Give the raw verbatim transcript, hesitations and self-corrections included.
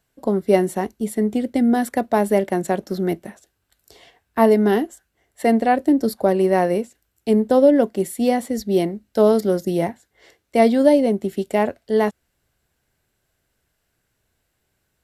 confianza y sentirte más capaz de alcanzar tus metas. Además, centrarte en tus cualidades, en todo lo que sí haces bien todos los días, te ayuda a identificar las